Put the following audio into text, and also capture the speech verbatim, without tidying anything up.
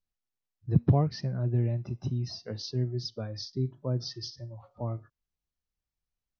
The parks and other entities are serviced by a statewide system of park